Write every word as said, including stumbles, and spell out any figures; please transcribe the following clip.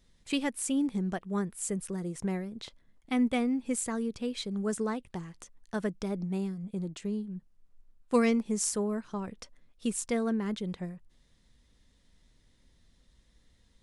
She had seen him but once since Letty's marriage, and then his salutation was like that of a dead man in a dream, for in his sore heart he still imagined her,